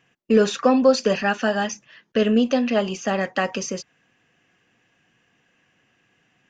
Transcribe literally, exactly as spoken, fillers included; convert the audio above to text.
Los combos de ráfagas permiten realizar ataques especiales.